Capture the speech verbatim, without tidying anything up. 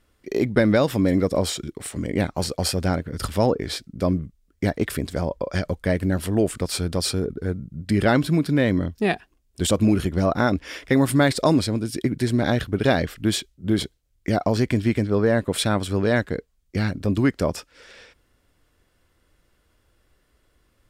ik ben wel van mening dat als, of van, ja, als, als dat dadelijk het geval is, dan, ja, ik vind wel, hè, ook kijken naar verlof, dat ze, dat ze uh, die ruimte moeten nemen. Ja. Dus dat moedig ik wel aan. Kijk, maar voor mij is het anders, hè, want het, het is mijn eigen bedrijf. Dus, dus ja, als ik in het weekend wil werken of 's avonds wil werken, ja, dan doe ik dat.